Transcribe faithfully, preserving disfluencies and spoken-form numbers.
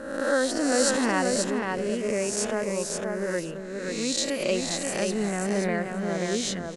First and most dramatic of the three great struggles for liberty reached its apex as we know in the American Revolution.